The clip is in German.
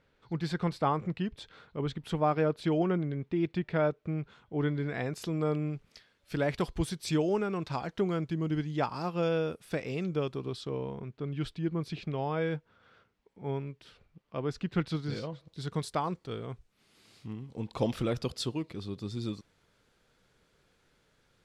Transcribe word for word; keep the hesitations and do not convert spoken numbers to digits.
Und diese Konstanten gibt es, aber es gibt so Variationen in den Tätigkeiten oder in den einzelnen, vielleicht auch Positionen und Haltungen, die man über die Jahre verändert oder so. Und dann justiert man sich neu. Und, aber es gibt halt so dieses, ja. diese Konstante. Ja. Und kommt vielleicht auch zurück. Also das ist ja